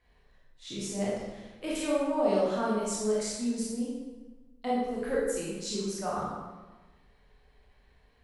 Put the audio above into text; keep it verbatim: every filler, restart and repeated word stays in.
she said, "if your royal highness will excuse me." And with a curtsy she was gone.